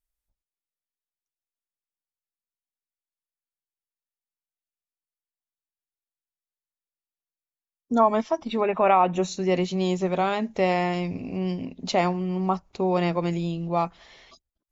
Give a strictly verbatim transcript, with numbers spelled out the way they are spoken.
No, ma infatti ci vuole coraggio a studiare cinese, veramente, mm, cioè, è un mattone come lingua.